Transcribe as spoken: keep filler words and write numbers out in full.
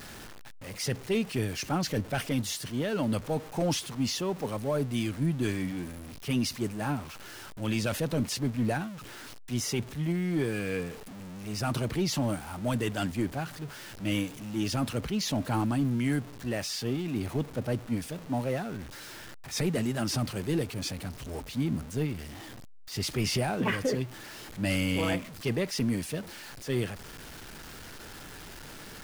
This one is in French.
Excepté que je pense que le parc industriel, on n'a pas construit ça pour avoir des rues de quinze pieds de large. On les a faites un petit peu plus larges. Puis c'est plus... Euh, les entreprises sont, à moins d'être dans le vieux parc, là, mais les entreprises sont quand même mieux placées, les routes peut-être mieux faites. Montréal, essaye d'aller dans le centre-ville avec un cinquante-trois pieds, me dire... C'est spécial, là, tu sais. Mais ouais. Québec, c'est mieux fait. Tu sais,